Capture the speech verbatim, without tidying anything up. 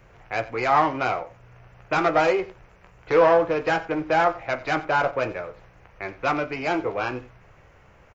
As we all know, some of these, too old to adjust themselves, have jumped out of windows, and some of the younger ones